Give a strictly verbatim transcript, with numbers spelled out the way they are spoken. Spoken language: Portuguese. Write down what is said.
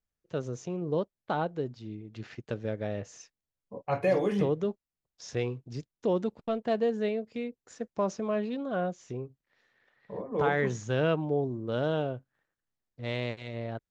fitas assim, lotada de, de fita V H S. Até De hoje? todo, sim, de todo quanto é desenho que, que você possa imaginar, assim. Ô, louco. Tarzan, Mulan,